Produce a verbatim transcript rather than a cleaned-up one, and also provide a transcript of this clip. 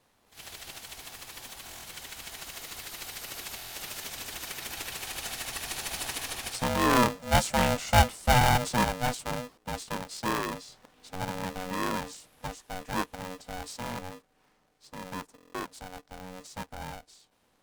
So there, this one should fall into this one. That's what it says. So what I'm going to do is just drip into the center. So you get the bits on it that separates.